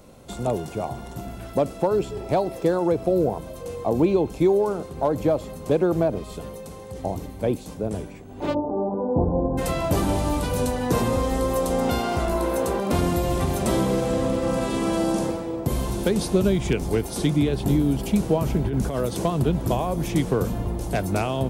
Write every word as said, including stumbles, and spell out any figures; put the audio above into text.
No job. But first, health care reform. A real cure or just bitter medicine? On Face the Nation. Face the Nation with C B S News Chief Washington Correspondent Bob Schieffer. And now,